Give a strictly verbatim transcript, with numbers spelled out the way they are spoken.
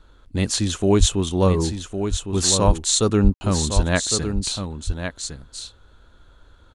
Nancy's voice was low, Nancy's voice was with low, soft southern tones, soft and, accents. southern tones and accents.